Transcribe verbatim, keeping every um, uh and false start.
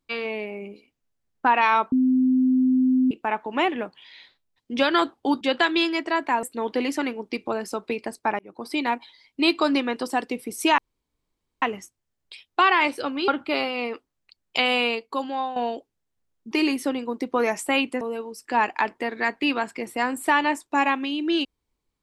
eh, para, para comerlo. Yo no, u- yo también he tratado, no utilizo ningún tipo de sopitas para yo cocinar, ni condimentos artificiales. Para eso mismo, porque eh, como utilizo ningún tipo de aceite o de buscar alternativas que sean sanas para mí mismo,